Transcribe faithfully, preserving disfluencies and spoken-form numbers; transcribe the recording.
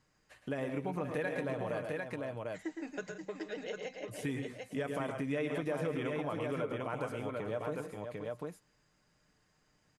La del Grupo Frontera, que es la de Morat, que es la de Morat. No te puedo creer. Sí, y a partir de ahí pues ya se volvieron como amigos, las dos bandas, como que vea pues, como que vea pues.